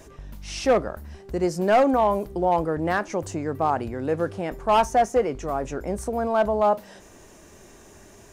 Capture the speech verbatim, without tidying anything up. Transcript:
Sugar that is no longer natural to your body. Your liver can't process it. It drives your insulin level up.